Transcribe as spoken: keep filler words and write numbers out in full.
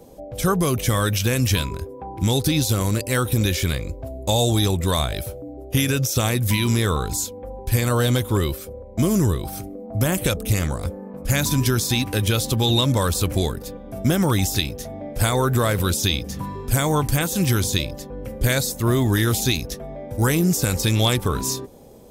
turbocharged engine, multi-zone air conditioning, all-wheel drive, heated side view mirrors, panoramic roof, moonroof, backup camera, passenger seat adjustable lumbar support, memory seat, power driver seat, power passenger seat, pass-through rear seat, rain sensing wipers.